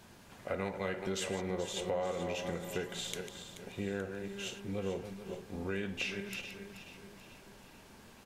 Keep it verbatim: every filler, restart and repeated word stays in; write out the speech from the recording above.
I don't like this one little spot. I'm just going to fix here, little ridge.